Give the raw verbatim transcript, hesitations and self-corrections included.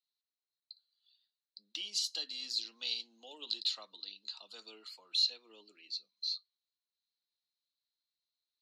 These studies remain morally troubling, however, for several reasons.